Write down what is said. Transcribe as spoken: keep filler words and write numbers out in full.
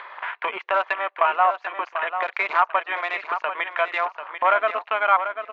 तो इस तरह से मैं पहला ऑप्शन को सेलेक्ट करके यहाँ पर जो मैंने इसको सबमिट कर दिया हूँ। और अगर दोस्तों अगर आप